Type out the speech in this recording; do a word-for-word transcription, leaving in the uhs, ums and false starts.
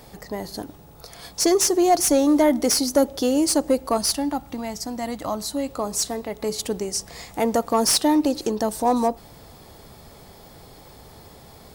optimization. Since we are saying that this is the case of a constant optimization, there is also a constant attached to this, and the constant is in the form of